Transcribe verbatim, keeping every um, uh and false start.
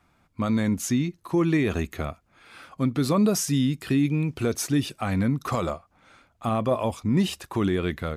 Man nennt sie Choleriker. Und besonders sie kriegen plötzlich einen Koller. Aber auch Nicht-Choleriker